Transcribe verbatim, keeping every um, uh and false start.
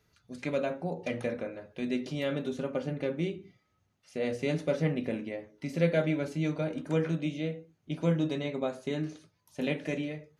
उसके बाद आपको एंटर करना है। तो देखिए यहाँ में दूसरा परसेंट का भी सेल्स परसेंट निकल गया है। तीसरे का भी वैसे ही होगा, इक्वल टू दीजिए, इक्वल टू देने के बाद सेल्स सेलेक्ट करिए,